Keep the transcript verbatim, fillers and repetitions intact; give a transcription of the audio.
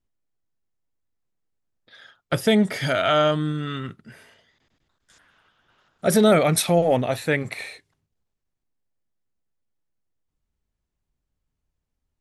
I think um I don't know, I'm torn. I think